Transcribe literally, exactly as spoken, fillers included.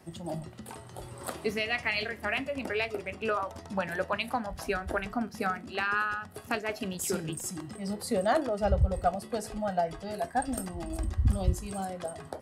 mucho mejor. Y ustedes acá en el restaurante siempre la sirven, lo, bueno, lo ponen como opción, ponen como opción la salsa de chimichurri. Sí, sí, es opcional, o sea, lo colocamos pues como al ladito de la carne, no, no encima de la...